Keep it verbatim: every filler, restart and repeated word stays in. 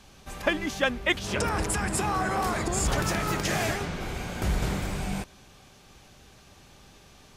스타일리시한 액션.